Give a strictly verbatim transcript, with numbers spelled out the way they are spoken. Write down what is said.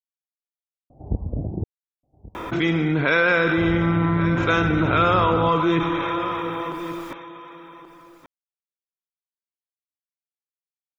فِنْهَارٍ فَانْهَارَ بِهِ